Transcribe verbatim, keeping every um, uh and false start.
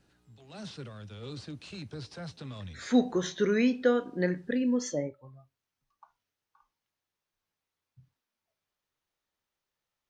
Fu costruito nel primo secolo.